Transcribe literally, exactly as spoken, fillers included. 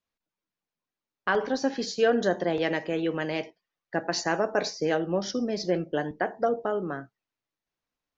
Altres aficions atreien aquell homenet, que passava per ser el mosso més ben plantat del Palmar.